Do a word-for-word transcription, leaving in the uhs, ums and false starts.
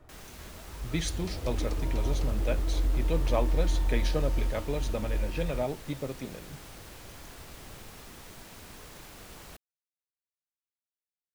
Vistos els articles esmentats i tots altres que hi són aplicables de manera general i pertinent.